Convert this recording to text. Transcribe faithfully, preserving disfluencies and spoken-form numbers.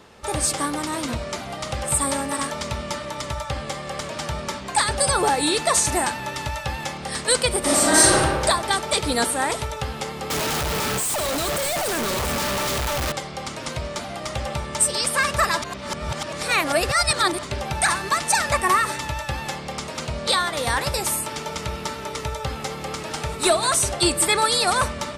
ってる時間もないの。さようなら。覚悟はいいかしら。受けてたしかかってきなさい。その程度なの？小さいからヘロイダーネマンで頑張っちゃうんだから。やれやれです。よーし、いつでもいいよ。